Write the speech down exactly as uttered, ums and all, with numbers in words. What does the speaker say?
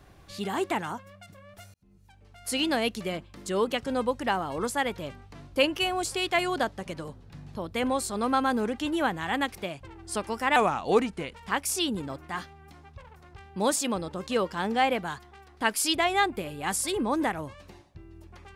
開いたら？次の駅で乗客の僕らは降ろされて点検をしていたようだったけど、とてもそのまま乗る気にはならなくて、そこからは降りてタクシーに乗った。もしもの時を考えればタクシー代なんて安いもんだろう。